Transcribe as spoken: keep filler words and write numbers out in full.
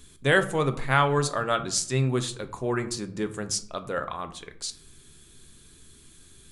Therefore, the powers are not distinguished according to the difference of their objects.